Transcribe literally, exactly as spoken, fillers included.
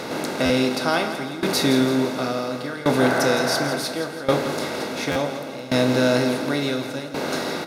a time for you to uh, Gary over at uh, Smart Scarecrow show and uh, his radio thing.